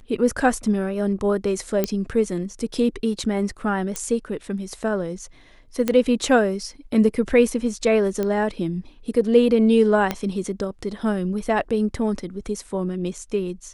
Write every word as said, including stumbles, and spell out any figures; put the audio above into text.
It was customary on board these floating prisons to keep each man's crime a secret from his fellows, so that if he chose, and the caprice of his jailers allowed him, he could lead a new life in his adopted home without being taunted with his former misdeeds.